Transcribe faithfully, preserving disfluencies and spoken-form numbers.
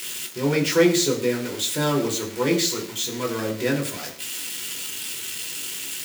The only trace of them that was found was a bracelet which the mother identified.